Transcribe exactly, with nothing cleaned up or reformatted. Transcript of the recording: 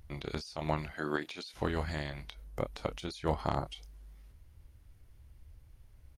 is someone who reaches for your hand but touches your heart.